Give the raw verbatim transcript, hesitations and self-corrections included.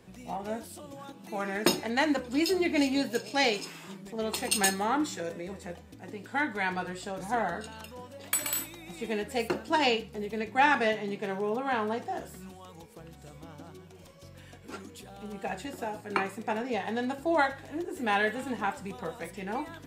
all the corners. And then the reason you're going to use the plate, a little trick my mom showed me, which I, I think her grandmother showed her, is you're going to take the plate and you're going to grab it and you're going to roll around like this. And you got yourself a nice empanadilla. And then the fork, it doesn't matter, it doesn't have to be perfect, you know?